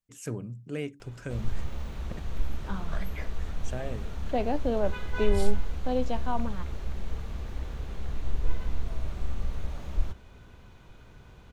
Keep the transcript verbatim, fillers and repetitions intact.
ศูนย์เลขทุกเทอมอ๋อใช่แต่ก็คือแบบติวเพื่อที่จะเข้ามา